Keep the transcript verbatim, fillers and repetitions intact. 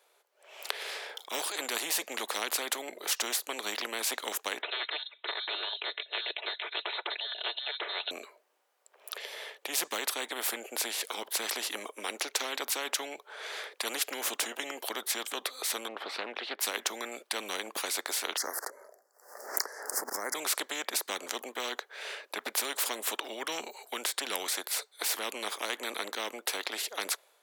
Auch in der hiesigen Lokalzeitung stößt man regelmäßig auf Beiträge. Diese Beiträge befinden sich hauptsächlich im Mantelteil der Zeitung, der nicht nur für Tübingen produziert wird, sondern für sämtliche Zeitungen der Neuen Pressegesellschaft. Verbreitungsgebiet ist Baden-Württemberg, der Bezirk Frankfurt-Oder und die Lausitz. Es werden nach eigenen Angaben täglich eins